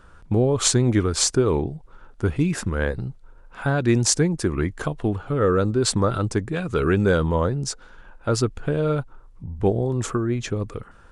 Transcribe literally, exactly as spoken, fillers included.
More singular still, the Heath men had instinctively coupled her and this man together in their minds as a pair born for each other.